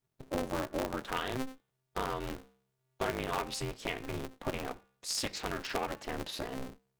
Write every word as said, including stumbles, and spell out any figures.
over over time. Um, but I mean, obviously, you can't be putting up six hundred shot attempts and